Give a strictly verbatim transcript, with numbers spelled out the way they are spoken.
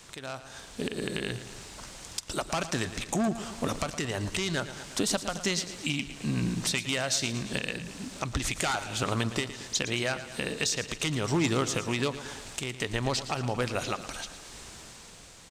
que era eh, la parte del picú o la parte de antena, todas esas partes y mm, seguía sin eh, amplificar, solamente se veía eh, ese pequeño ruido, ese ruido que tenemos al mover las lámparas.